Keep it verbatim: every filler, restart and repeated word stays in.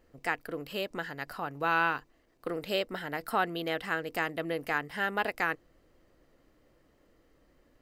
การกรุงเทพมหานครว่ากรุงเทพมหานครมีแนวทางในการดำเนินการห้ามาตรการ